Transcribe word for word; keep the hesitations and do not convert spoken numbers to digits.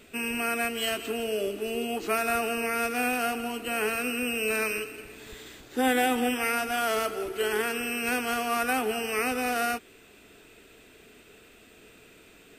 ثم لم يتوبوا فلهم عذاب جهنم فلهم عذاب جهنم ولهم عذاب